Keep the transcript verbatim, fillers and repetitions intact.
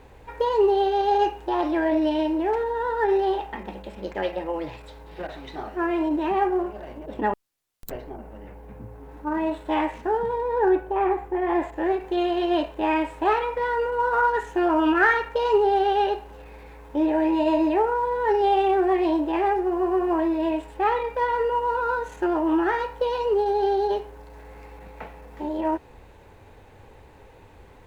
Anteeksi, se oli toinen huulesti. Oi sä suuta, sä suutit ja särkä muusu matenet. Lule, lule, oi davule, särkä muusu matenet.